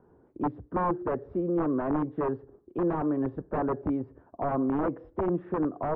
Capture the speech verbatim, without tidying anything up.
is proof that senior managers in our municipalities are a mere extension of